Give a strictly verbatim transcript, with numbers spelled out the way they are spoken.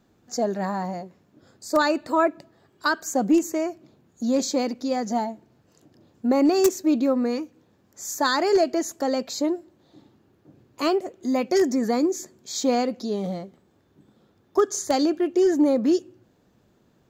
चल रहा है। सो आई थॉट आप सभी से ये शेयर किया जाए। मैंने इस वीडियो में सारे latest collection and latest designs share किए हैं। कुछ सेलिब्रिटीज़ ने भी